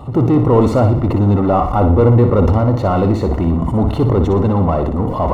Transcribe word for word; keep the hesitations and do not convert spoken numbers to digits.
ത്വത്തെ പ്രോത്സാഹിപ്പിക്കുന്നതിനുള്ള അക്ബറിന്റെ പ്രധാന ചാലകശക്തിയും മുഖ്യ പ്രചോദനവുമായിരുന്നു അവർ.